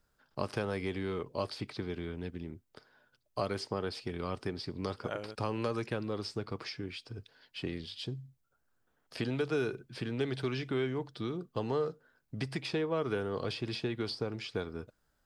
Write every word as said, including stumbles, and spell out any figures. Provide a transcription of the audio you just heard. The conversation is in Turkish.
Athena geliyor, at fikri veriyor ne bileyim. Ares Mares geliyor, Artemis geliyor. Bunlar ka- Evet. tanrılar da kendi arasında kapışıyor işte şehir için. Filmde de filmde mitolojik öğe yoktu ama bir tık şey vardı yani o Aşil'i şey göstermişlerdi.